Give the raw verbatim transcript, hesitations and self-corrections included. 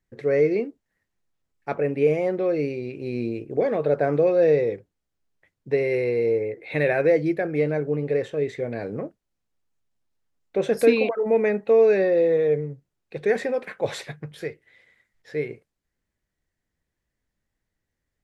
trading, aprendiendo y, y bueno, tratando de, de generar de allí también algún ingreso adicional, ¿no? Entonces estoy como Sí, en un momento de que estoy haciendo otras cosas, sí, sí.